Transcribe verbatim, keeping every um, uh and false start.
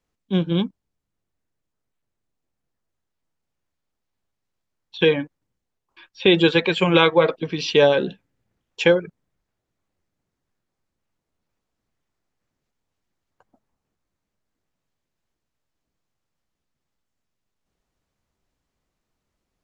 Ujú, sí, sí, yo sé que es un lago artificial. Chévere.